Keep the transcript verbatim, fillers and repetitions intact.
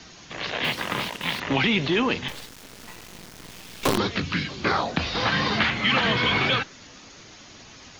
What are you doing? I let the beat down. You know